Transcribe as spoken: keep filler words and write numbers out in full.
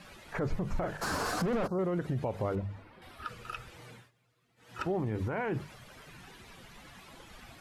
Скажем так. Мы на твой ролик не попали. Помни, знаешь?